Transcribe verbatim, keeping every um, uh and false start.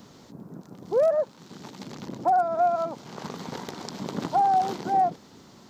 Woo! Oh! Oh, crap!